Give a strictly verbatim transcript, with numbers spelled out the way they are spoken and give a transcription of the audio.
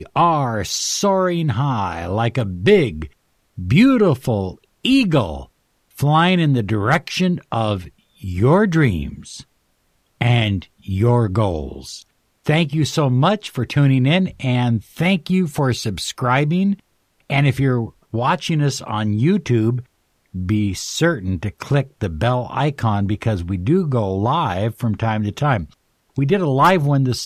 are soaring high like a big, beautiful eagle flying in the direction of your dreams and your goals. Thank you so much for tuning in, and thank you for subscribing. And if you're watching us on YouTube, be certain to click the bell icon because we do go live from time to time. We did a live one this